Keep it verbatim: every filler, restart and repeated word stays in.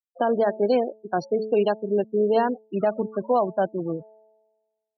Taldeak ere, Gasteizko irakurle klubean irakurtzeko hautatu du.